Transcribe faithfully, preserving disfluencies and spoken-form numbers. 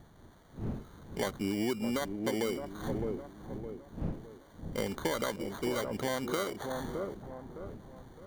like you would not believe. And quite obviously they can climb trees.